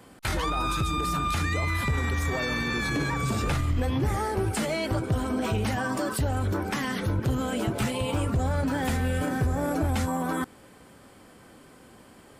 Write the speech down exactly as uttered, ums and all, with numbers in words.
난 아무 때도 오히려도 좋아 보여 pretty woman.